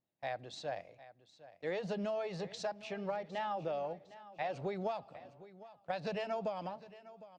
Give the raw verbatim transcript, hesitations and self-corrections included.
have to say. There is a noise exception right now, though, as we welcome President Obama